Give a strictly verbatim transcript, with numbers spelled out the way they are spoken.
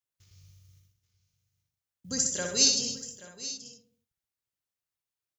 Быстро выйди.